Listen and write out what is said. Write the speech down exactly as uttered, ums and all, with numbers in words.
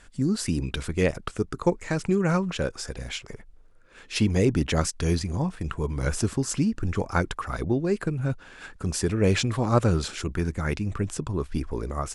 "You seem to forget that the cook has neuralgia," said Eshley. "She may be just dozing off into a merciful sleep, and your outcry will waken her. Consideration for others should be the guiding principle of people in our